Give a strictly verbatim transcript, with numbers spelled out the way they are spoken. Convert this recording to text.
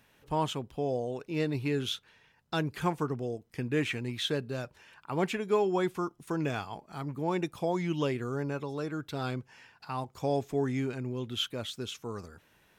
Apostle Paul, in his uncomfortable condition, he said, uh, I want you to go away for, for now. I'm going to call you later, and at a later time, I'll call for you and we'll discuss this further.